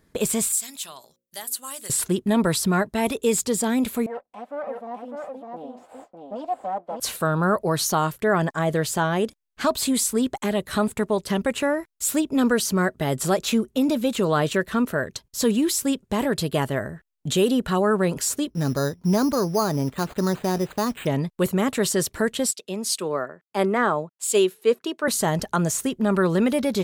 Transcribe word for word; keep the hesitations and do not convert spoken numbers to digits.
is essential. That's why the Sleep Number Smart Bed is designed for your ever-evolving sleep needs. Need a bed that's firmer or softer on either side? Helps you sleep at a comfortable temperature? Sleep Number Smart Beds let you individualize your comfort, so you sleep better together. J D Power ranks Sleep Number number one in customer satisfaction with mattresses purchased in-store. And now, save fifty percent on the Sleep Number Limited Edition